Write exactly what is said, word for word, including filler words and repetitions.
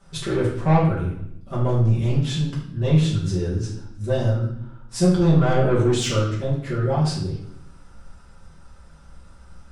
history of property among the ancient nations is, then, simply a matter of research and curiosity.